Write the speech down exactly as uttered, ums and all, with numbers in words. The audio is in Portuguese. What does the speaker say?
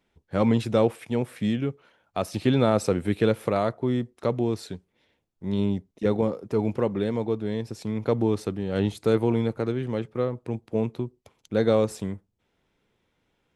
realmente dar o fim ao filho assim que ele nasce, sabe? Ver que ele é fraco e acabou-se. E tem alguma, tem algum problema, alguma doença, assim, acabou, sabe? A gente tá evoluindo cada vez mais pra, pra um ponto legal, assim.